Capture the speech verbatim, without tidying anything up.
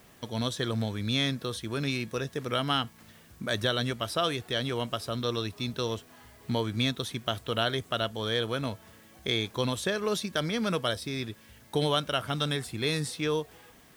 conoce los movimientos y bueno, y por este programa ya el año pasado y este año van pasando los distintos movimientos y pastorales para poder, bueno, eh, conocerlos y también, bueno, para decir cómo van trabajando en el silencio,